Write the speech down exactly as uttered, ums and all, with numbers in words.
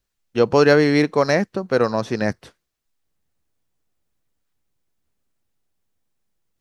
Yo podría vivir con esto, pero no sin esto.